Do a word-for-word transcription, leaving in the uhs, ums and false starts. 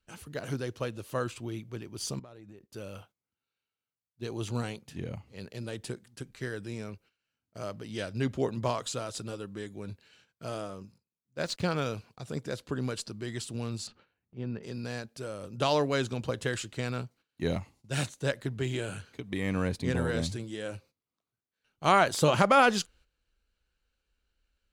I forgot who they played the first week, but it was somebody that uh, that was ranked. Yeah, and and they took took care of them. Uh, but yeah, Newport and Bauxite's another big one. Uh, that's kind of, I think that's pretty much the biggest ones in in that. Uh, Dollarway is going to play Texarkana. Yeah, that's that could be a could be interesting. Interesting, yeah. All right, so how about I just